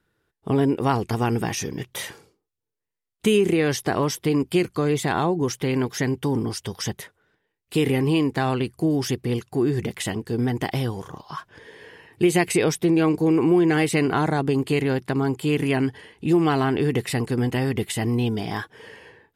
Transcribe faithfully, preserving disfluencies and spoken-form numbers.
Olen valtavan väsynyt. Tiiriöstä ostin kirkkoisä Augustinuksen tunnustukset. Kirjan hinta oli kuusi pilkku yhdeksänkymmentä euroa. Lisäksi ostin jonkun muinaisen arabin kirjoittaman kirjan Jumalan yhdeksänkymmentäyhdeksän nimeä.